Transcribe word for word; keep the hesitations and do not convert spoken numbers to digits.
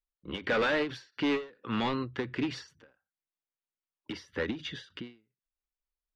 Николаевские Монте-Кристо. Исторические